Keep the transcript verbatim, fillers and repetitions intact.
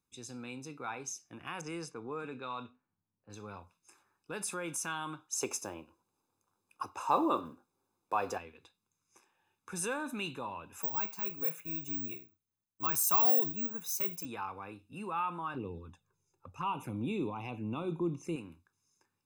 which is a means of grace, and as is the Word of God as well. Let's read Psalm sixteen, a poem by David. Preserve me, God, for I take refuge in you. My soul, you have said to Yahweh, you are my Lord. Apart from you, I have no good thing.